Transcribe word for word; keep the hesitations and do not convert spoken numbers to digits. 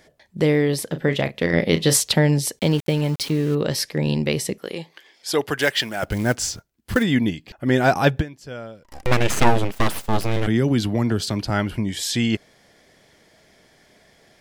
there's a projector. It just turns anything into a screen, basically. So projection mapping, that's pretty unique. I mean, I, I've been to many shows and festivals, and you know, you always wonder sometimes when you see